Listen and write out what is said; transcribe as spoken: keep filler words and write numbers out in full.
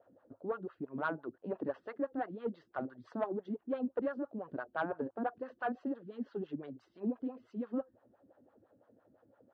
Quando firmado entre a Secretaria de Estado de Saúde e a empresa contratada para prestar serviços de medicina intensiva